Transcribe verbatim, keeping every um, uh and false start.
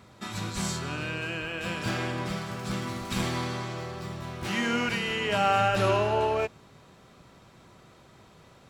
Beauty I know.